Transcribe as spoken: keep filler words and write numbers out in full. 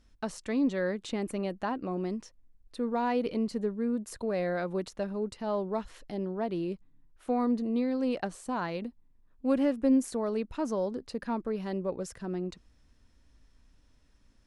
a stranger chancing at that moment to ride into the rude square of which the Hotel Rough and Ready formed nearly a side, would have been sorely puzzled to comprehend what was coming to